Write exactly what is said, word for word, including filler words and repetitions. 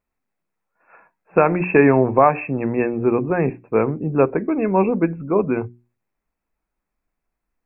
Sami sieją waśń między rodzeństwem i dlatego nie może być zgody.